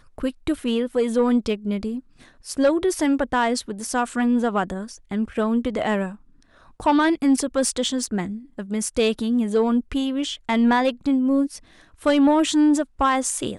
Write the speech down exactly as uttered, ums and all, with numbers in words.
quick to feel for his own dignity, slow to sympathize with the sufferings of others, and prone to the error common in superstitious men of mistaking his own peevish and malignant moods for emotions of pious zeal.